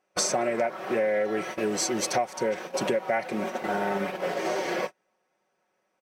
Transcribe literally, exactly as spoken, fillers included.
Sunny, that yeah, we, it was it was tough to, to get back and. Um,